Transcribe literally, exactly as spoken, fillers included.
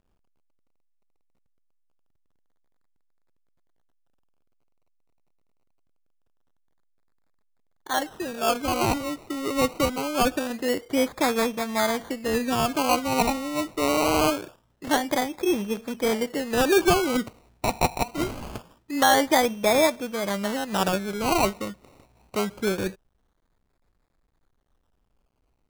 Assim, obviamente, você não gosta muito desse casal da Mara dois, uma palavra você vai entrar em crise, porque ele também não são muito. Mas a ideia do dorama é maravilhosa, porque